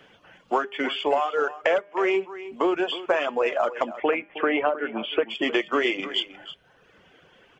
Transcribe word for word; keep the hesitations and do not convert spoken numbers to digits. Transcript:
were to slaughter every Buddhist family a complete three hundred sixty degrees,